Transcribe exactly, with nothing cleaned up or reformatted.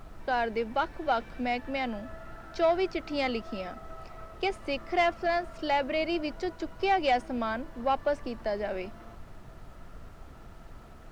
ਸਰਕਾਰ ਦੇ ਵੱਖ-ਵੱਖ ਮਹਿਕਮਿਆਂ ਨੂੰ चौबीस चिट्ठियां लिखियां कि सिख रैफरेंस लाइब्रेरी विचों चुक्या गया समान वापस किया जाए।